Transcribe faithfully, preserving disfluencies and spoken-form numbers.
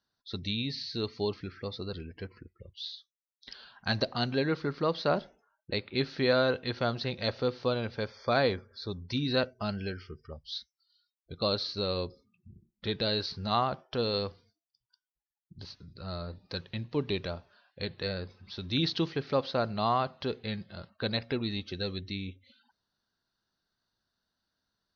So these uh, four flip-flops are the related flip-flops, and the unrelated flip-flops are like if we are if I'm saying F F one and F F five, so these are unrelated flip-flops because uh, data is not uh, this, uh, that input data. It uh, so these two flip-flops are not in uh, connected with each other with the